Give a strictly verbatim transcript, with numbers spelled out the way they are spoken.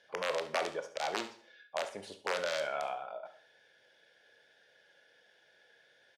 plno rozbaliť a spraviť, ale s tým sú spojené